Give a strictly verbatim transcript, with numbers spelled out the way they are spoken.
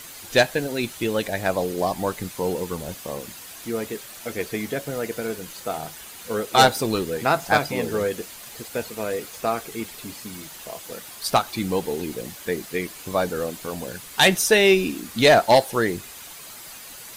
definitely feel like I have a lot more control over my phone. You like it? Okay, so you definitely like it better than stock. Or Absolutely. Not stock Absolutely. Android, to specify stock H T C software. Stock T-Mobile, even. They, they provide their own firmware. I'd say, yeah, all three.